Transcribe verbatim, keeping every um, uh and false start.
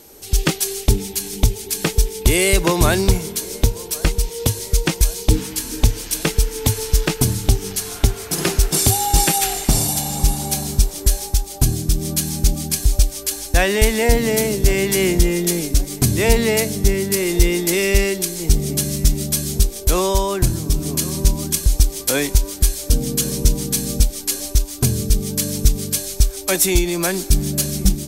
Yebo mani la le le le le le le le le le le le le no no no hey Martini man